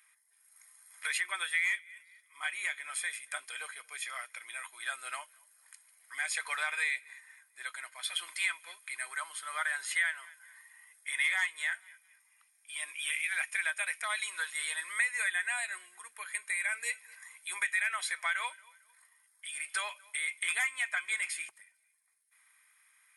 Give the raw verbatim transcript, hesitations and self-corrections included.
Recién cuando llegué, María, que no sé si tanto elogio después se va a terminar jubilando o no, me hace acordar de, de lo que nos pasó hace un tiempo, que inauguramos un hogar de ancianos en Egaña, y, en, y era las tres de la tarde, estaba lindo el día, y en el medio de la nada era un grupo de gente grande, y un veterano se paró y gritó, eh, Egaña también existe.